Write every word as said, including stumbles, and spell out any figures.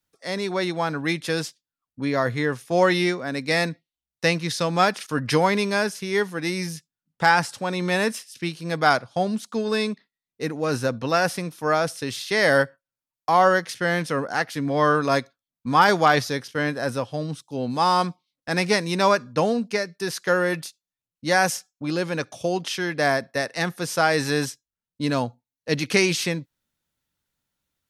any way you want to reach us, we are here for you. And again, thank you so much for joining us here for these past twenty minutes, speaking about homeschooling. It was a blessing for us to share our experience, or actually more like my wife's experience as a homeschool mom. And again, you know what? Don't get discouraged. Yes, we live in a culture that that emphasizes, you know, education.